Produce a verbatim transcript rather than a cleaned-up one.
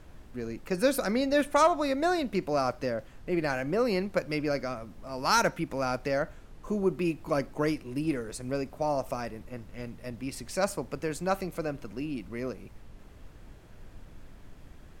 really, because there's, I mean, there's probably a million people out there, maybe not a million, but maybe like a, a lot of people out there who would be like great leaders and really qualified and, and, and, and be successful, but there's nothing for them to lead, really.